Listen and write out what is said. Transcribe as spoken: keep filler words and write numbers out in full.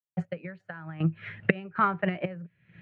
that you're selling, being confident is